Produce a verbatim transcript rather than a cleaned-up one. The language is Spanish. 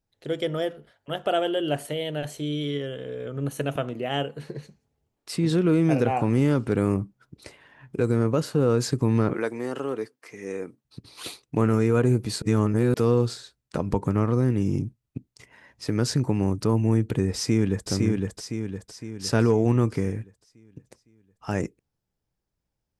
Creo que no es, no es para verlo en la cena, así, eh, en una cena familiar, Sí, yo lo vi para mientras nada. comía, pero lo que me pasa a veces con Ma- Black Mirror es que, bueno, vi varios episodios, no vi todos tampoco en orden y se me hacen como todos muy predecibles también. Salvo uno que, ay,